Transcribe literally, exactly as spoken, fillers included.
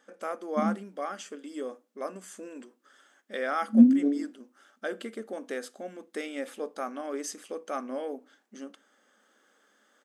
Tá do ar embaixo ali, ó, lá no fundo, é ar comprimido. Aí o que que acontece? Como tem é, flotanol, esse flotanol junto